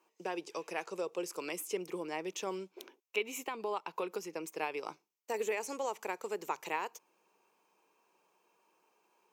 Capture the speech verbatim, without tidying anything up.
baviť o Krakove, o poľskom meste, druhom najväčšom. Kedy si tam bola a koľko si tam strávila? Takže ja som bola v Krakove dvakrát.